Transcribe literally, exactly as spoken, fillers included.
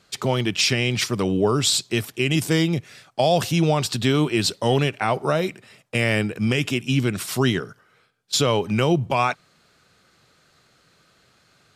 going to change for the worse. If anything, all he wants to do is own it outright and make it even freer. So no bot